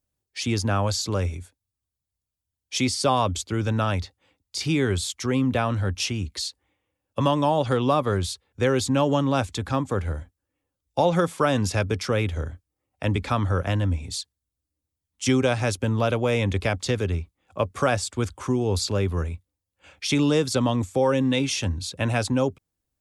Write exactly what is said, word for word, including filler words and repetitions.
She is now a slave. She sobs through the night. Tears stream down her cheeks. Among all her lovers, there is no one left to comfort her. All her friends have betrayed her and become her enemies. Judah has been led away into captivity, oppressed with cruel slavery. She lives among foreign nations and has no